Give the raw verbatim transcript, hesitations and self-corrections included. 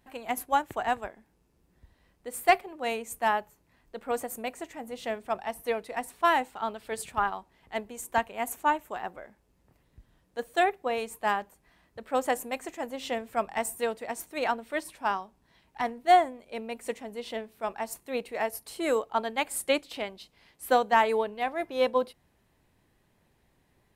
as one forever. The second way is that the process makes a transition from S zero to S five on the first trial and be stuck in S five forever. The third way is that the process makes a transition from S zero to S three on the first trial, and then it makes a transition from S three to S two on the next state change, so that it will never be able to